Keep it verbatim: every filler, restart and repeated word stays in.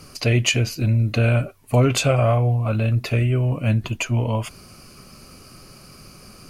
stages in the Volta ao Alentejo and the Tour of